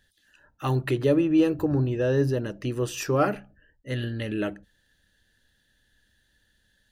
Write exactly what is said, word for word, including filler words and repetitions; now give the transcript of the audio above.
Aunque ya vivían comunidades de nativos shuar en el actual Pakistán.